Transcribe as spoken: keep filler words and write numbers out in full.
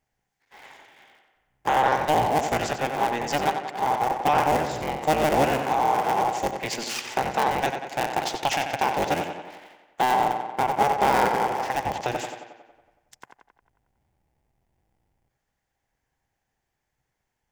اوفر زي ما بينزل لك بايرز من كل دول فور بيسز، فانت عندك ستاشر قطعة توتال بأربع حاجات مختلفة.